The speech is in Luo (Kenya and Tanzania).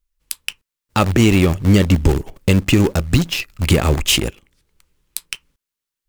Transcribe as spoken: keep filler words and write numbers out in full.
Abiriyo nyadiboro en piero abich gi auchiel.